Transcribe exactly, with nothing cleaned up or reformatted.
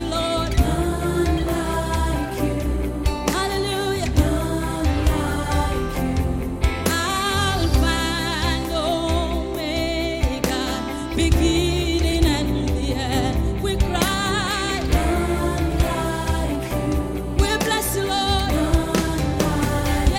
Lord. None like you. Hallelujah. None like you. Alpha and Omega, beginning and the end. We cry. None like you. We bless you, Lord. None like